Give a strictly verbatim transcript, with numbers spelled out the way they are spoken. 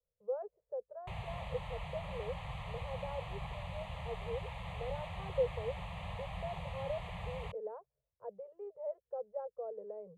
वर्ष सतराशे इकहत्तर में महादाजी अधीन मराठा लोकनि उत्तर भारत की इला आ दिल्ली धरि कब्जा कऽ लेलनि।